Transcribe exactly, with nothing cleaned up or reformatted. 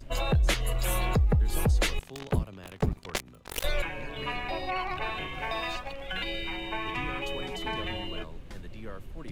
There's also a full automatic recording mode. The D R twenty-two W L and the D R forty